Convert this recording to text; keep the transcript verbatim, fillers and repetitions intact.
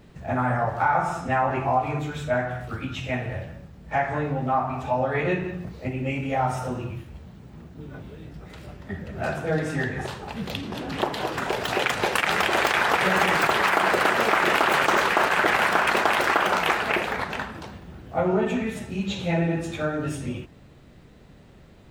And I will ask now the audience respect for each candidate. Heckling will not be tolerated, and you may be asked to leave. That's very serious. I will introduce each candidate's turn to speak.